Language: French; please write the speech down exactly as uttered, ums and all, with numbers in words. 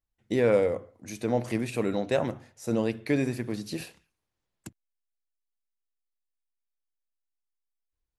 et euh, justement prévu sur le long terme, ça n'aurait que des effets positifs.